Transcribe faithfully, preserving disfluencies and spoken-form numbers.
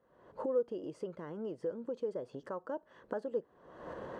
khu đô thị sinh thái nghỉ dưỡng vui chơi giải trí cao cấp và du lịch.